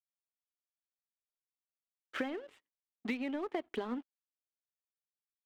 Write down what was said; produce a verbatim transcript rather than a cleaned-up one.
Friends, do you know that plants